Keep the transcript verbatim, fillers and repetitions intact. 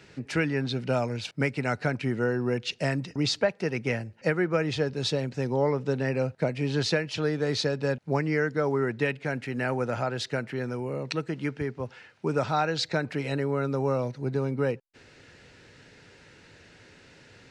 Trillions of dollars, making our country very rich and respected again. Everybody said the same thing, all of the NATO countries. Essentially, they said that one year ago we were a dead country, now we're the hottest country in the world. Look at you people. We're the hottest country anywhere in the world. We're doing great.